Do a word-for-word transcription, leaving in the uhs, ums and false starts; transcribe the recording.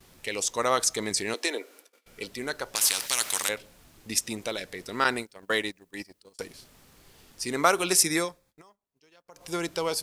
que los quarterbacks que mencioné no tienen. Él tiene una capacidad para correr distinta a la de Peyton Manning, Tom Brady, Drew Brees y todos ellos. Sin embargo, él decidió, no, yo ya a partir de ahorita voy a